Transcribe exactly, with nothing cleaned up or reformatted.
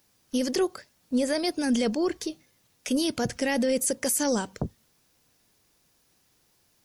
И вдруг, незаметно для Бурки, к ней подкрадывается косолап.